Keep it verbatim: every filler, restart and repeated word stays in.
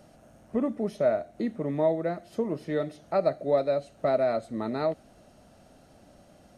Proposar i promoure solucions adequades per a esmenar